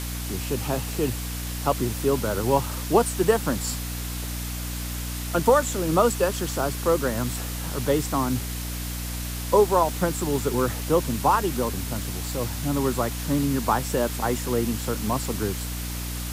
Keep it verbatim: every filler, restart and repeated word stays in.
You should have, should help you feel better. Well, what's the difference? Unfortunately, most exercise programs are based on overall principles that were built in bodybuilding principles. So in other words, like training your biceps, isolating certain muscle groups.